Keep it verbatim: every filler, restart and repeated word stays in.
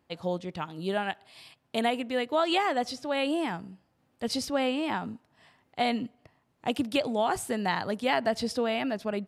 like, hold your tongue. You don't, and I could be like, well, yeah, that's just the way I am. That's just the way I am. And I could get lost in that. Like, yeah, that's just the way I am. That's what I